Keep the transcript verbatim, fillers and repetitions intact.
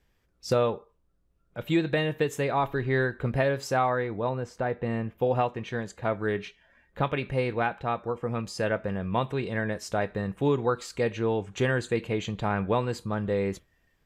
So a few of the benefits they offer here: competitive salary, wellness stipend, full health insurance coverage, company paid laptop, work from home setup, and a monthly internet stipend, fluid work schedule, generous vacation time, wellness Mondays,